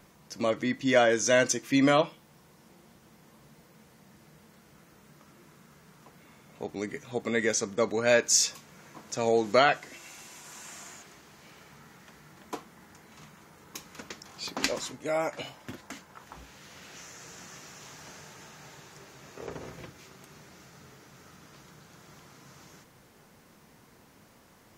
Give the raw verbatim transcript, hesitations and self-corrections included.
to my V P I Azantic female. Hopefully, get, hoping to get some double heads to hold back. Let's see what else we got.